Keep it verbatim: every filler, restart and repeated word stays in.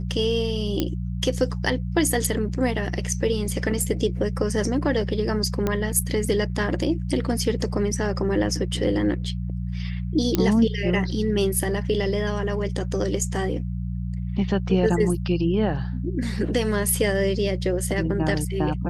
que, que fue al, pues, al ser mi primera experiencia con este tipo de cosas. Me acuerdo que llegamos como a las tres de la tarde, el concierto comenzaba como a las ocho de la noche y la Ay, fila era Dios, inmensa, la fila le daba la vuelta a todo el estadio. esa tía era Entonces, muy querida, demasiado diría yo, o sea, la contarse verdad,